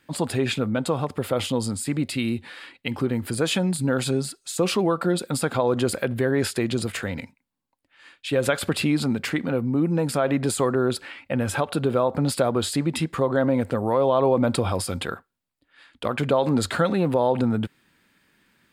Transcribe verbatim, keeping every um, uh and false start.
consultation of mental health professionals in C B T, including physicians, nurses, social workers, and psychologists at various stages of training. She has expertise in the treatment of mood and anxiety disorders and has helped to develop and establish C B T programming at the Royal Ottawa Mental Health Centre. Doctor Dalton is currently involved in the